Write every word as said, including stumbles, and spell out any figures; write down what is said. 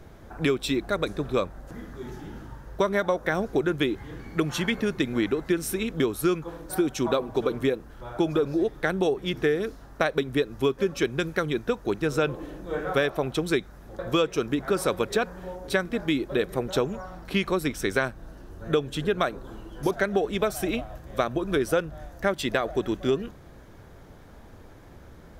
điều trị các bệnh thông thường. Qua nghe báo cáo của đơn vị, đồng chí Bí thư Tỉnh ủy Đỗ Tiến Sĩ biểu dương sự chủ động của bệnh viện cùng đội ngũ cán bộ y tế tại bệnh viện vừa tuyên truyền nâng cao nhận thức của nhân dân về phòng chống dịch, vừa chuẩn bị cơ sở vật chất, trang thiết bị để phòng chống khi có dịch xảy ra. Đồng chí nhấn mạnh, mỗi cán bộ y bác sĩ và mỗi người dân theo chỉ đạo của Thủ tướng